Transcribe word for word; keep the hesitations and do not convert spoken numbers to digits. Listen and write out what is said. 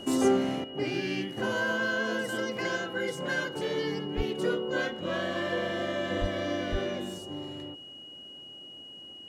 Because on Calvary's mountain he took my place.